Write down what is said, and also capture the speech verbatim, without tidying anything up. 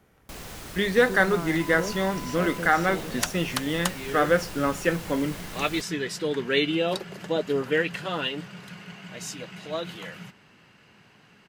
Plusieurs canaux d'irrigation, dont le canal de Saint-Julien, traversent l'ancienne commune. Obviously they stole the radio, but they were very kind. I see a plug here.